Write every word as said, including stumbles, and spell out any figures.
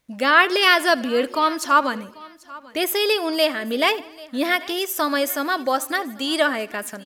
गार्डले आज भिड कम छ भने, त्यसैले उनले हामीलाई यहाँ केही समयसम्म बस्न दिइरहेका छन्।